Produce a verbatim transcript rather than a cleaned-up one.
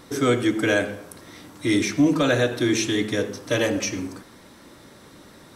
földjükre, és munkalehetőséget teremtsünk.